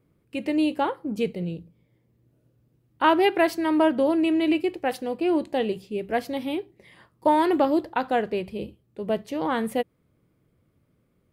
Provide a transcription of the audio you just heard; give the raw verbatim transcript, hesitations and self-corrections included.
कितनी का जितनी। अब है प्रश्न नंबर दो, निम्नलिखित प्रश्नों के उत्तर लिखिए। प्रश्न है कौन बहुत अकड़ते थे, तो बच्चों आंसर